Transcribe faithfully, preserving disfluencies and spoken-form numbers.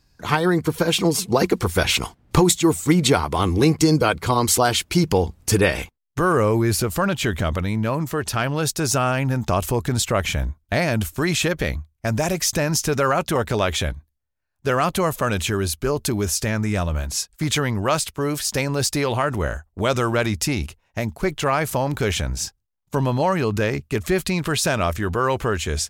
Hiring professionals like a professional. Post your free job on linkedin.com slash people today. Burrow is a furniture company known for timeless design and thoughtful construction and free shipping, and that extends to their outdoor collection. Their outdoor furniture is built to withstand the elements, featuring rust-proof stainless steel hardware, weather-ready teak, and quick-dry foam cushions. For Memorial Day, get fifteen percent off your Burrow purchase